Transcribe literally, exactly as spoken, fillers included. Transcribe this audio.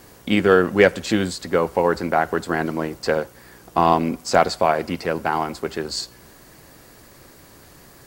either we have to choose to go forwards and backwards randomly to um, satisfy a detailed balance, which is